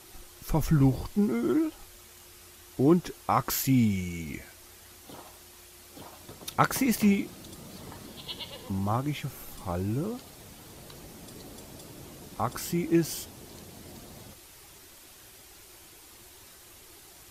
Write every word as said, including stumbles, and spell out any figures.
Verfluchtenöl und Axi. Axi ist die magische Falle. Axi ist